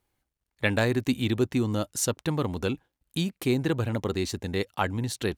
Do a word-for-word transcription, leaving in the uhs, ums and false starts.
രണ്ടായിരത്തി ഇരുപത്തിയൊന്ന് സെപ്റ്റംബർ മുതൽ ഈ കേന്ദ്രഭരണ പ്രദേശത്തിന്റെ അഡ്മിനിസ്ട്രേറ്റർ